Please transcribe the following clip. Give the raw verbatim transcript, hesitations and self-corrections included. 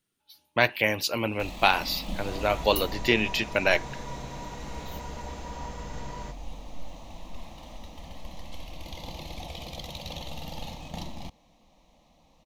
McCain's amendment passed and is now called the Detainee Treatment Act.